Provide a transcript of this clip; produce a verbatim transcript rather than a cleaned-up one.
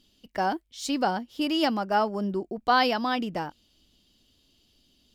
ಬಳಿಕ ಶಿವ ಹಿರಿಯ ಮಗ ಒಂದು ಉಪಾಯ ಮಾಡಿದ.